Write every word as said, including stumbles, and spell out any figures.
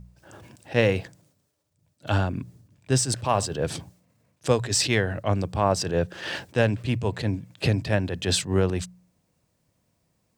hey, um, this is positive. Focus here on the positive, then people can, can tend to just really